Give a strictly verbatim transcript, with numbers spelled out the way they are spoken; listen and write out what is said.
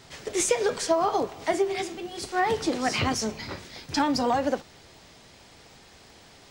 But the set looks so old, as if it hasn't been used for ages. No, it hasn't. Time's all over the...